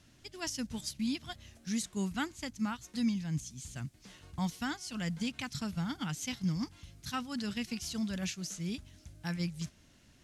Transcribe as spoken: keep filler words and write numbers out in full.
et doit se poursuivre jusqu'au vingt-sept mars deux mille vingt-six. Enfin, sur la D quatre-vingts à Cernon, travaux de réfection de la chaussée avec vitesse